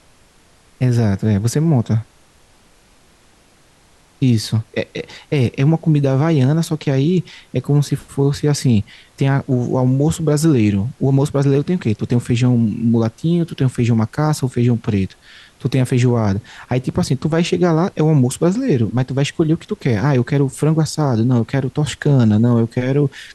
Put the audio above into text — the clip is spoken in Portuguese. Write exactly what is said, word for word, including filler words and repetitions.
Exato, é, você monta. Isso. É, é, é é uma comida havaiana, só que aí é como se fosse assim: tem a- o, o almoço brasileiro. O almoço brasileiro tem o quê? Tu tem o feijão mulatinho, tu tem o feijão macaça, o feijão preto, tu tem a feijoada. Aí, tipo assim, tu vai chegar lá, é o almoço brasileiro, mas tu vai escolher o que tu quer. Ah, eu quero frango assado, não, eu quero toscana, não, eu quero